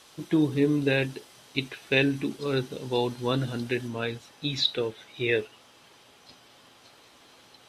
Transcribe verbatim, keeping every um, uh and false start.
to him that it fell to earth about one hundred miles east of here.